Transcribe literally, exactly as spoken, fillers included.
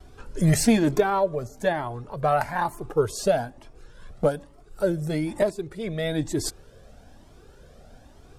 You see the Dow was down about a half a percent, but uh, the S and P managed to